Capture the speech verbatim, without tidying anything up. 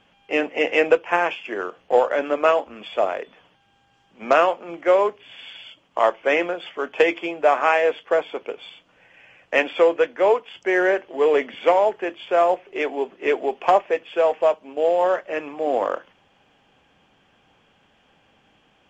in, in, in the pasture or in the mountainside. Mountain goats are famous for taking the highest precipice. And so the goat spirit will exalt itself, it will, it will puff itself up more and more.